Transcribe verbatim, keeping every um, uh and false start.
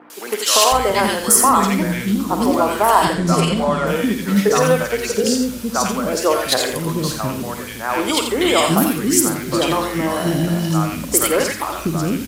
Vilket tal är hennes man att hon var världen till? Det gjorde jag faktiskt genom Sigurd.